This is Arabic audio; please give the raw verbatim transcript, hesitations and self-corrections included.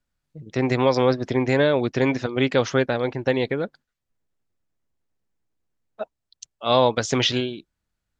بترند معظم الناس بترند هنا، وترند في امريكا وشويه اماكن تانية كده. اه بس مش ال...